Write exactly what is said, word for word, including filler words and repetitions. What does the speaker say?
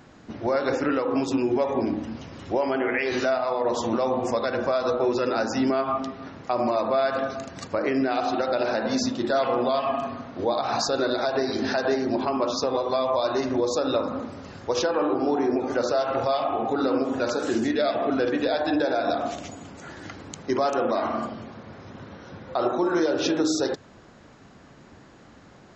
ويغفر لكم ذنوبكم ومن يطع الله ورسوله فقد فاز فوزا عظيما أما بعد فإن أصدق الحديث كتاب الله وأحسن الهدي هدي محمد صلى الله عليه وسلم وشر الأمور محدثاتها وكل محدثة بدعة وكل بدعة ضلالة عباد الله الكل يرشد السكين